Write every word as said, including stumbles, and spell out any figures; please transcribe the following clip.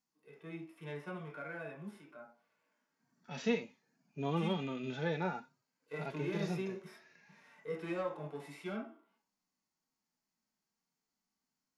estoy finalizando mi carrera de música. ¿Ah, sí? No, sí. no, no, no sabía nada. Estudié, ah, sí, he estudiado composición